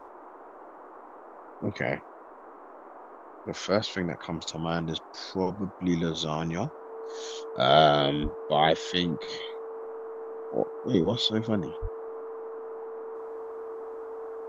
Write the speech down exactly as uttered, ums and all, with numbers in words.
Okay. The first thing that comes to mind is probably lasagna. Um, but I think. Oh, wait, what's so funny?